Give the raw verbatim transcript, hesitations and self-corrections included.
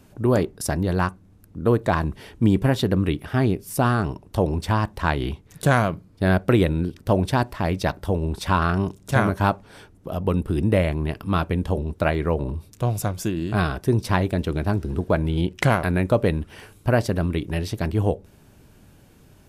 ด้วยสัญลักษณ์โดยการมีพระราชดำริให้สร้างธงชาติไทยครับเปลี่ยนธงชาติไทยจากธงช้างใช่ไหมครับบนผืนแดงเนี่ยมาเป็นธงไตรรงค์ธงสามสีอ่าซึ่งใช้กันจนกระทั่งถึงทุกวันนี้อันนั้นก็เป็นพระราชดำริในรัชกาลที่หก